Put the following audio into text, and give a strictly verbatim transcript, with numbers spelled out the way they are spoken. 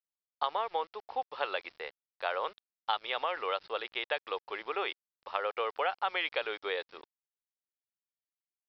আমাৰ মনটো খুব ভাল লাগিছে কাৰণ আমি আমাৰ ল'ৰা-ছোৱালীকেইটাক লগ কৰিবলৈ ভাৰতৰ পৰা আমেৰিকালৈ গৈ আছো।